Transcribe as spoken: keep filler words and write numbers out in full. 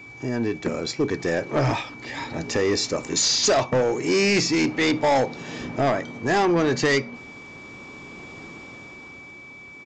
And it does. Look at that. Oh, God, I tell you, stuff is so easy, people. All right, now I'm going to take